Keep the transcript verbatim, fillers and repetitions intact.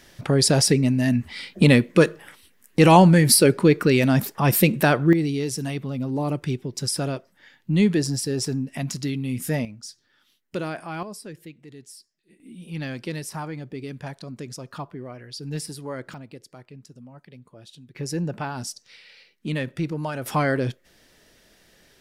processing, and then, you know, but it all moves so quickly. And I th- I think that really is enabling a lot of people to set up new businesses and, and to do new things. But I, I also think that it's, you know, again, it's having a big impact on things like copywriters. And this is where it kind of gets back into the marketing question, because in the past, you know, people might have hired a